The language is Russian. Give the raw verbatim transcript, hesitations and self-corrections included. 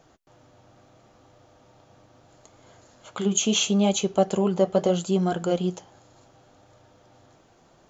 включи щенячий патруль да подожди маргарит